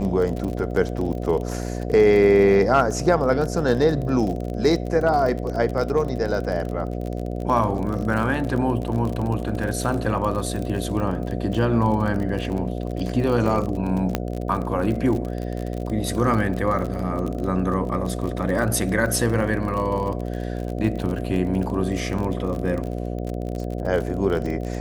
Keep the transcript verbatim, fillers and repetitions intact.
in tutto e per tutto. E, ah, si chiama la canzone Nel blu, lettera ai, ai padroni della terra. Wow, veramente molto molto molto interessante, la vado a sentire sicuramente, perché già il nome mi piace molto, il titolo dell'album ancora di più, quindi sicuramente guarda l'andrò ad ascoltare, anzi grazie per avermelo detto perché mi incuriosisce molto davvero. Eh, figurati.